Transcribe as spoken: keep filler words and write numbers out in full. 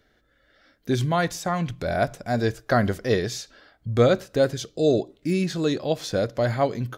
This might sound bad, and it kind of is, but that is all easily offset by how incredible